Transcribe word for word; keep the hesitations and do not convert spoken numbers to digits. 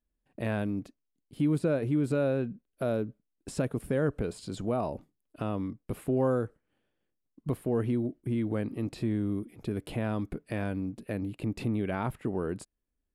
And he was a he was a, a psychotherapist as well. Um, before before he he went into into the camp, and and he continued afterwards.